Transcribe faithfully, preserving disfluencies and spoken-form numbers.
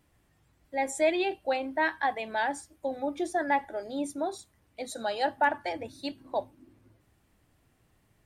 La serie cuenta además con muchos anacronismos, en su mayor parte de hip hop.